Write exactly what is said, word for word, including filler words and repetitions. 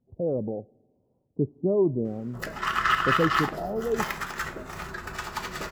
parable to show them that they should always